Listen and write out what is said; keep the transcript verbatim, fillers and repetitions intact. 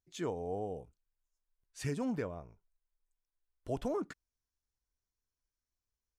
있죠. 세종대왕. 보통은